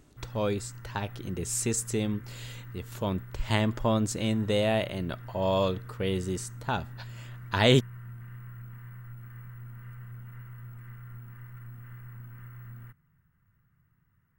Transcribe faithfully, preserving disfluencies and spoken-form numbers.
toys stuck in the system. They found tampons in there and all crazy stuff. I